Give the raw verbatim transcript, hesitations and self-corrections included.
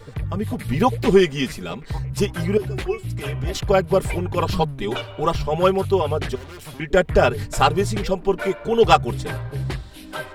আমি খুব বিরক্ত হয়ে গিয়েছিলাম যে ইউরেকা ফোর্বসকে বেশ কয়েকবার ফোন করা সত্ত্বেও ওরা সময় মতো আমার ফিল্টারটার সার্ভিসিং সম্পর্কে কোনো গা করছে না।